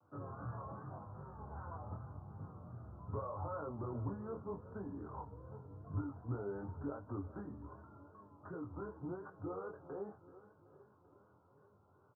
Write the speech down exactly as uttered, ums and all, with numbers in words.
Behind the wheels of steel, this man's got the feel, cause this next stud ain't